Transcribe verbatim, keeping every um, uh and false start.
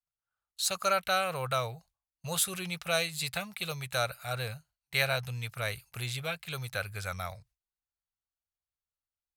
चकराता र'डआव मसूरीनिफ्राय जिथाम किल'मिटार आरो देहरादूननिफ्राय ब्रैजिबा किल'मिटार गोजानाव।